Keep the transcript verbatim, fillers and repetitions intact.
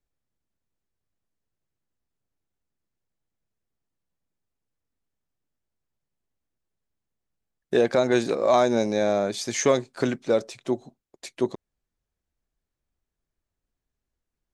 Ya kanka aynen ya. İşte şu anki klipler TikTok TikTok